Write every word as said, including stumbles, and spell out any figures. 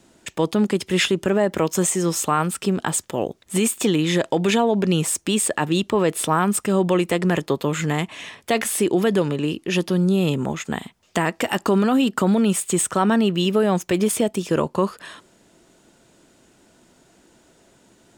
Potom, keď prišli prvé procesy so Slánskym a spol. Zistili, že obžalobný spis a výpoveď Slánskeho boli takmer totožné, tak si uvedomili, že to nie je možné. Tak, ako mnohí komunisti sklamaní vývojom v päťdesiatych rokoch